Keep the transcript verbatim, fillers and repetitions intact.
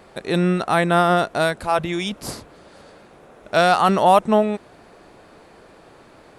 in einer äh, Kardioid-Anordnung.